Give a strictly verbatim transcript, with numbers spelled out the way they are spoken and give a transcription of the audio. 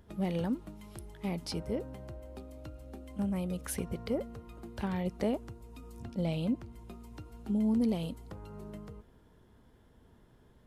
വെള്ളം ആഡ് ചെയ്ത് നന്നായി മിക്സ് ചെയ്തിട്ട് താഴത്തെ ലൈൻ മൂന്ന് ലൈൻ